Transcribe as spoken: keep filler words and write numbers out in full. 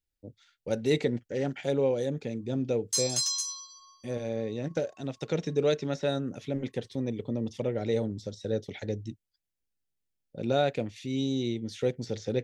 وقد ايه كانت ايام حلوه وايام كانت جامده وبتاع. آه يعني انت، انا افتكرت دلوقتي مثلا افلام الكرتون اللي كنا بنتفرج عليها والمسلسلات والحاجات دي. لا، كان في شويه مسلسلات